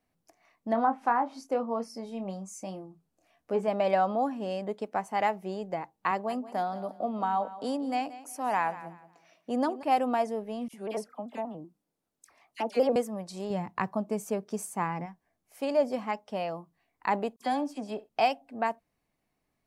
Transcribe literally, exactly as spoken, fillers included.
Não afastes teu rosto de mim, Senhor, pois é melhor morrer do que passar a vida aguentando o mal inexorável, e não quero mais ouvir injúrias contra mim. Naquele mesmo dia, aconteceu que Sara, filha de Raquel, habitante de Ecbatana,